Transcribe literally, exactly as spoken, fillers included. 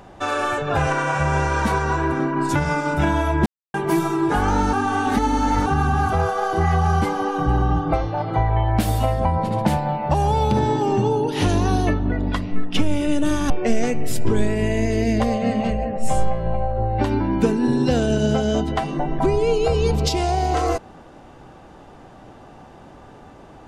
Express the love we've shared.